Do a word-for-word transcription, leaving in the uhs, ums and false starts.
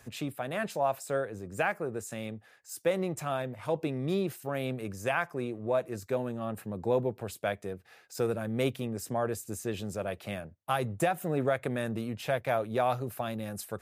Chief Financial Officer is exactly the same, spending time helping me frame exactly what is going on from a global perspective so that I'm making the smartest decisions that I can. I definitely recommend that you check out Yahoo Finance for